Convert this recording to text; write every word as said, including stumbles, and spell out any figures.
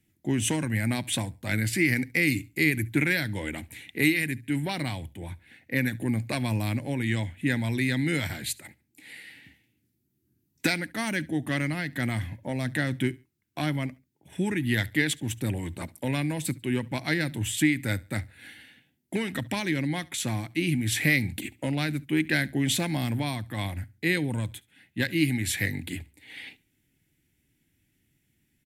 kuin sormia napsauttaen, ja siihen ei ehditty reagoida, ei ehditty varautua ennen kuin tavallaan oli jo hieman liian myöhäistä. Tämän kahden kuukauden aikana ollaan käyty aivan hurjia keskusteluita. Ollaan nostettu jopa ajatus siitä, että kuinka paljon maksaa ihmishenki. On laitettu ikään kuin samaan vaakaan eurot ja ihmishenki.